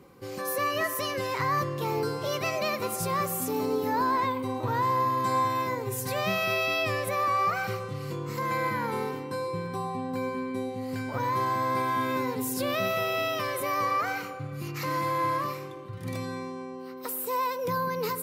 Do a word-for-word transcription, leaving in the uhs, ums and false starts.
Say you'll see me again, even if it's just in your wildest dreams. Ah, ah. Wildest dreams. Ah, ah. I said no one has